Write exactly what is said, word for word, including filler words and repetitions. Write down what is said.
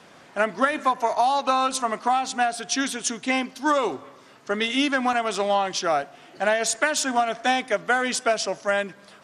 And I'm grateful for all those from across Massachusetts who came through for me even when it was a long shot. And I especially want to thank a very special friend